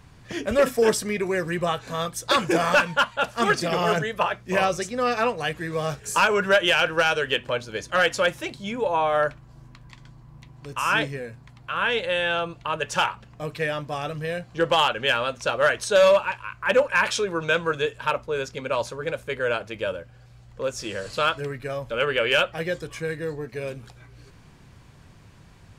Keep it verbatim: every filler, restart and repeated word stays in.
And they're forcing me to wear Reebok pumps. I'm done. I'm done. To wear Reebok pumps. Yeah, I was like, you know what? I don't like Reeboks. I would, ra yeah, I'd rather get punched in the face. All right, so I think you are. Let's I, see here. I am on the top. Okay, I'm bottom here. You're bottom, yeah, I'm on the top. All right, so I, I don't actually remember the, how to play this game at all, so we're gonna figure it out together. But let's see here. So I, there we go. Oh, there we go. Yep. I get the trigger. We're good.